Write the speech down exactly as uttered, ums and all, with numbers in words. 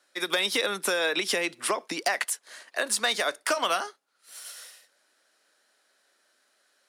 Het bandje en het uh, liedje heet Drop the Act. En het is een bandje uit Canada.